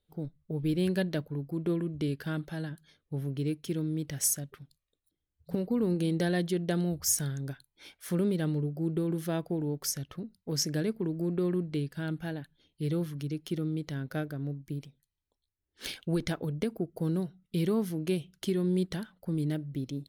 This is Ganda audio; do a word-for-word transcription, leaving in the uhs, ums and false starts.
ku obeerenga dda ku luguudo oludda e Kampala ovugire kilomita ssatu. Ku nkulungo endala gy'oddamu okusanga, fulumira mu luguudo oluvaako olwokusatu osigale ku luguudo oludda e Kampala era ovugire kilomita nkaaga mu bbiri. Weta odde ku kkono era ovuge kilomita kkumi na bbiri.